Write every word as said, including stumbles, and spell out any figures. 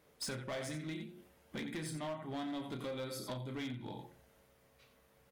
Surprisingly, pink is not one of the colors of the rainbow.